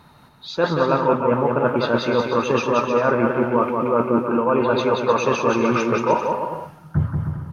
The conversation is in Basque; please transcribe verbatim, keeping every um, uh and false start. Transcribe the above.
Zer nolako demokratizazio prozesuak behar ditugu aktibatu globalizazio prozesuari eusteko?